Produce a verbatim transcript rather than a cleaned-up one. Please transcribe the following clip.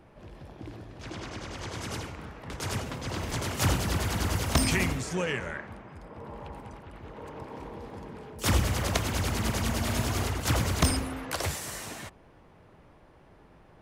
Slayer.